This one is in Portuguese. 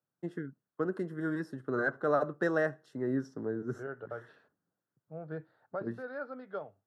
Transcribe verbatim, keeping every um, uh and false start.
A gente, quando que a gente viu isso? Tipo, na época lá do Pelé tinha isso, mas... Verdade. Vamos ver. Mas beleza, amigão.